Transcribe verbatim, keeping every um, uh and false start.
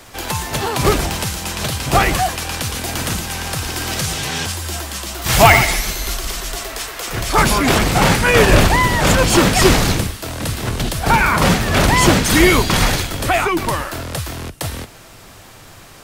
Fight! Fight! Crush you! Beat it! Shoot! Shoot! Ha! Shoot you! Super!